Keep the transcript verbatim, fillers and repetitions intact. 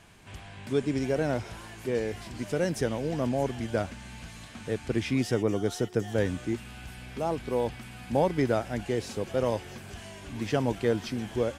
Due tipi di carena che si differenziano, una morbida e precisa, quello che è sette venti, l'altro morbida anch'esso, però diciamo che è il cinque